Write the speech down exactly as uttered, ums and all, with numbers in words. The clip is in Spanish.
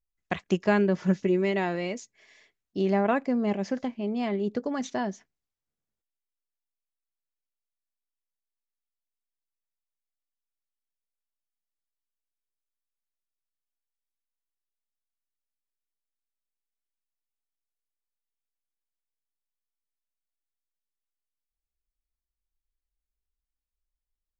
practicando por primera vez y la verdad que me resulta genial. ¿Y tú cómo estás?